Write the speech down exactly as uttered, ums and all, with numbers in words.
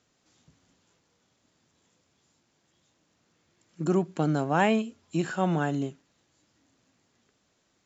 группа наваи и hammali